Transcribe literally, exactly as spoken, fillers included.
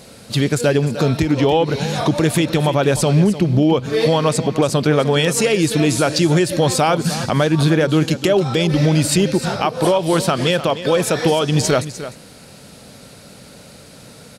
A gente vê que a cidade é um canteiro de obra, que o prefeito tem uma avaliação muito boa com a nossa população três-lagoense, e é isso, o legislativo responsável, a maioria dos vereadores que quer o bem do município, aprova o orçamento, apoia essa atual administração.